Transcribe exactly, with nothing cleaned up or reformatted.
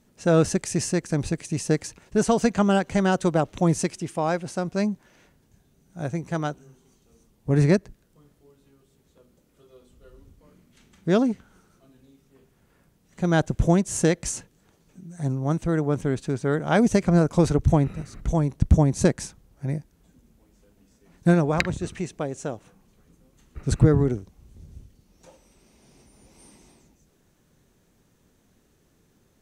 So sixty-six, I'm sixty-six. This whole thing coming out, came out to about zero point six five or something. I think come out. What did you get? zero point four zero six seven for the square root part. Really? Underneath it. Come out to zero point six, and one third of one third is two third. I would say coming out closer to point point to point six. No, no. Well, how much this piece by itself? The square root of it.